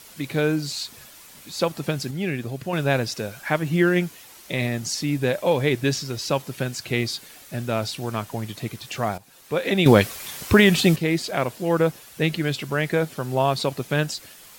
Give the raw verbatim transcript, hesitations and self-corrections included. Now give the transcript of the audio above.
because self-defense immunity, the whole point of that is to have a hearing and see that, oh, hey, this is a self-defense case, and thus we're not going to take it to trial. But anyway, pretty interesting case out of Florida. Thank you, Mister Branca from Law of Self-Defense.